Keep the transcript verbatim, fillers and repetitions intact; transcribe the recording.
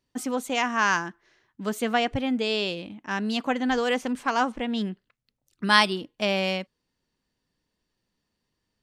Se você errar, você vai aprender. A minha coordenadora sempre falava pra mim, Mari, é...